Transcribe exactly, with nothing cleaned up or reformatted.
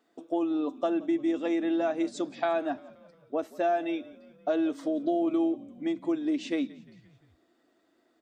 القلب بغير الله سبحانه، والثاني الفضول من كل شيء.